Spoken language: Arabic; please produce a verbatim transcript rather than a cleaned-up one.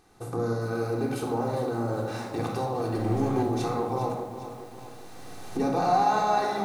لبس معين يختار اللي بيقوله مش عارف غلط يا بقى.